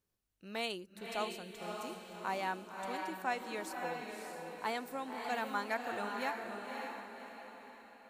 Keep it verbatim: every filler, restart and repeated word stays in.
May two thousand twenty. I am twenty-five years old. I am from Bucaramanga, Colombia.